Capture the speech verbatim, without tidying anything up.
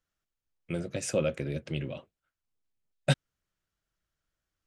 難しそうだけどやってみるわ。